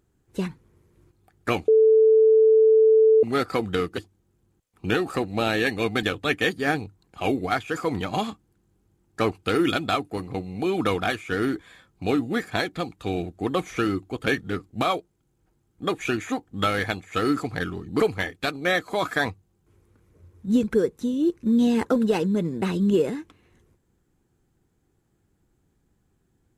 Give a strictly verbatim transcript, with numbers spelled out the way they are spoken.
Chàng. Con không được. Nếu không may ngồi bên vào tay kẻ gian, hậu quả sẽ không nhỏ. Công tử lãnh đạo quần hùng mưu đầu đại sự, mỗi quyết hải thâm thù của đốc sư có thể được báo. Đốc sư suốt đời hành sự không hề lùi bước, không hề tranh né khó khăn. Viên Thừa Chí nghe ông dạy mình đại nghĩa,